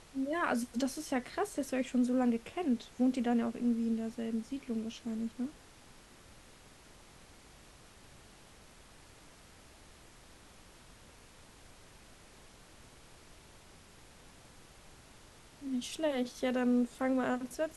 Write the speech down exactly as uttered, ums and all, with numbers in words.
Ja, also das ist ja krass, dass ihr euch schon so lange kennt. Wohnt ihr dann ja auch irgendwie in derselben Siedlung wahrscheinlich, ne? Nicht schlecht. Ja, dann fangen wir an zu